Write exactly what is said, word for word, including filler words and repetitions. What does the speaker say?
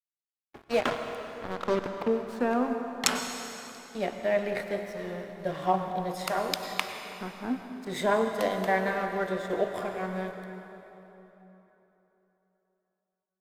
Ja. Een grote koelcel. Ja, daar ligt het, uh, de ham in het zout. Aha. Te zouten en daarna worden ze opgehangen